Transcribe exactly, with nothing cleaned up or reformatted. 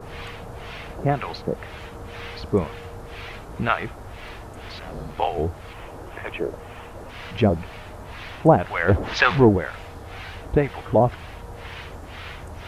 candlestick, spoon, knife, salad bowl, pitcher, jug, flatware, silverware, tablecloth,